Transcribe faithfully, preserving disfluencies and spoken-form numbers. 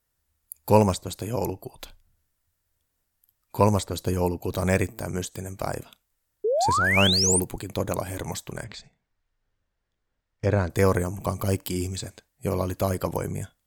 kolmastoista joulukuuta. kolmastoista joulukuuta on erittäin mystinen päivä. Se sai aina joulupukin todella hermostuneeksi. Erään teorian mukaan kaikki ihmiset, joilla oli taikavoimia,